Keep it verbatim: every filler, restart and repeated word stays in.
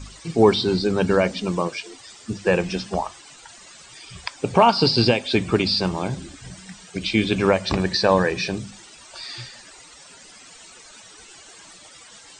forces in the direction of motion instead of just one. The process is actually pretty similar. We choose a direction of acceleration.